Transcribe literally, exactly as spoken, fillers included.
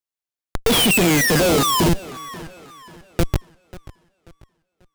قصة التداول